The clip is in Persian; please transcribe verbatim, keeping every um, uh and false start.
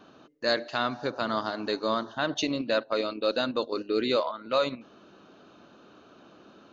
در کمپ پناهندگان، همچنین در پایان دادن به قلدری آنلاین